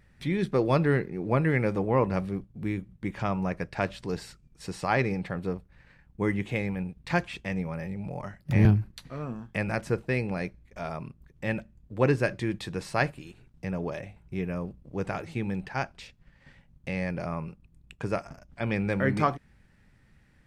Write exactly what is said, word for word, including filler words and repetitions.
confused, but wonder, wondering of the world, have we become like a touchless society in terms of where you can't even touch anyone anymore? And, yeah. oh. and that's a thing, like, um, and what does that do to the psyche in a way, you know, without human touch? And, um, cause I, I mean, then Are we, you talking